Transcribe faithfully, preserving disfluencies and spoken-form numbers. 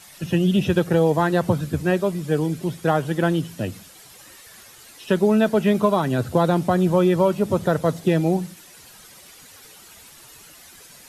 przyczynili się do kreowania pozytywnego wizerunku Straży Granicznej. Szczególne podziękowania składam pani wojewodzie podkarpackiemu